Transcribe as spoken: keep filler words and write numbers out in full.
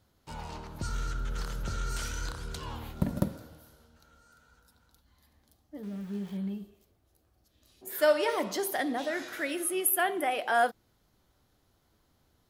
I love you, honey. So yeah, just another crazy Sunday of